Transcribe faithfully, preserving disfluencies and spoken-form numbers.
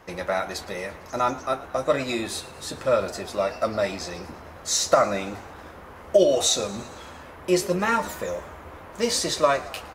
about this beer, and I'm, I've got to use superlatives like amazing, stunning, awesome, is the mouthfeel. This is like